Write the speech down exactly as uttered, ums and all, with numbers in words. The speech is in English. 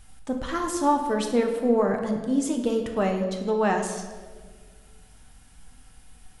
The pass offers, therefore, an easy gateway to the west.